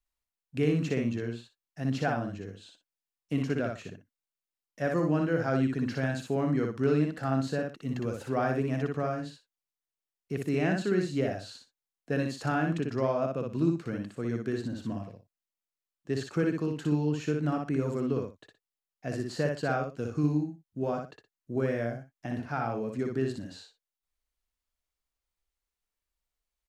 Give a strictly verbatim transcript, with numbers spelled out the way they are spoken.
Game Changers and Challengers. Introduction. Ever wonder how you can transform your brilliant concept into a thriving enterprise? If the answer is yes, then it's time to draw up a blueprint for your business model. This critical tool should not be overlooked, as it sets out the who, what, where, and how of your business.